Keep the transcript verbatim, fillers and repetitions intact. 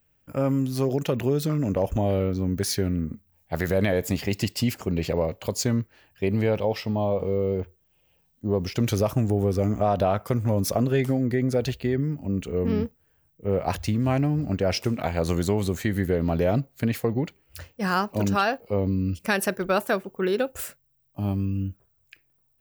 ähm, so runterdröseln und auch mal so ein bisschen, ja, wir werden ja jetzt nicht richtig tiefgründig, aber trotzdem reden wir halt auch schon mal äh, über bestimmte Sachen, wo wir sagen, ah, da könnten wir uns Anregungen gegenseitig geben und ähm, mhm. äh, ach, Teammeinung und ja, stimmt, ach ja, sowieso so viel, wie wir immer lernen, finde ich voll gut. Ja, total. Und, ähm, ich kann jetzt Happy Birthday auf Ukulele. Ähm,